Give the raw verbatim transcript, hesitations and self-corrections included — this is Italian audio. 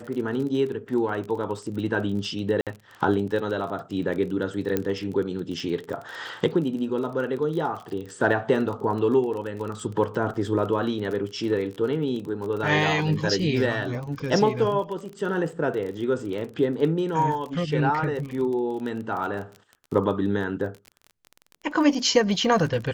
più rimani indietro e più hai poca possibilità di incidere all'interno della partita, che dura sui trentacinque minuti circa, e quindi devi collaborare con gli altri, stare attento a quando loro vengono a supportarti sulla tua linea per uccidere il tuo nemico in modo tale da aumentare di livello. È molto posizionale e strategico, sì, è, più, è meno è viscerale e più mentale probabilmente. E come ti sei avvicinato a te per